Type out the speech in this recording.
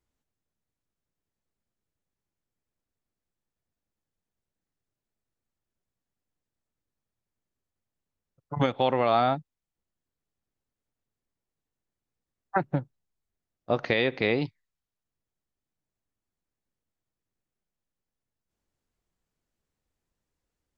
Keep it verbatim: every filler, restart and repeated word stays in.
Mejor, ¿verdad? Ok, ok.